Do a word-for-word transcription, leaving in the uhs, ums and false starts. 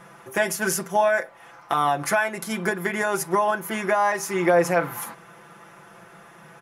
Thanks for the support. I'm um, trying to keep good videos growing for you guys, so you guys have